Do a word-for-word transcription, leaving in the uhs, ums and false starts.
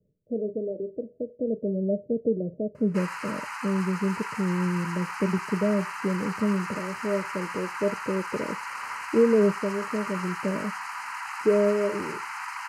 Por el escenario perfecto le tomo una foto y la saco y ya está. Eh, yo siento que las películas tienen como un trabajo bastante fuerte detrás y me gusta mucho el resultado. Yo